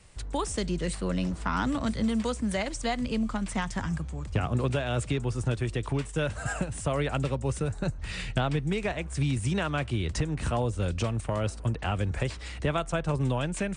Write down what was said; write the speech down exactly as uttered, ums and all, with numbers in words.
Busse, die durch Solingen fahren, und in den Bussen selbst werden eben Konzerte angeboten. Ja, und unser R S G-Bus ist natürlich der coolste. Sorry, andere Busse. Ja, mit Mega-Acts wie Sina Magé, Tim Krause, John Forrest und Erwin Pech. Der war zwanzig neunzehn